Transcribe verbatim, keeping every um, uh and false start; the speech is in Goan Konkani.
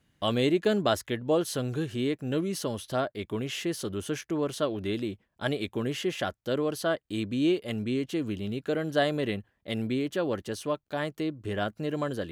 अमेरिकन बास्केटबॉल संघ ही एक नवी संस्था एकुणीसशें सदुसश्ट वर्सा उदेली आनी एकुणीसशें शात्तर वर्सा एबीए एनबीएचें विलीनीकरण जायमेरेन एनबीएच्या वर्चस्वाक कांय तेंप भिरांत निर्माण जाली.